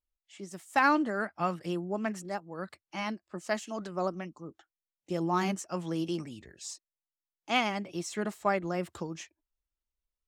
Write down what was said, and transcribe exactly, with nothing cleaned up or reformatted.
She's the founder of a women's network and professional development group, the Alliance of Lady Leaders, and a certified life coach